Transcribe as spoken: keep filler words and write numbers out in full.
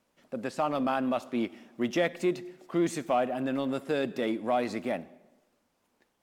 that the Son of Man must be rejected, crucified, and then on the third day rise again.